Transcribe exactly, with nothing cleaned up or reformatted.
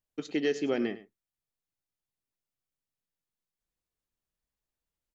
उसकी जैसी बने।